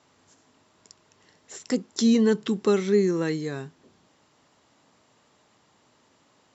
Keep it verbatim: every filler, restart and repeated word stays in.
скотина тупорылая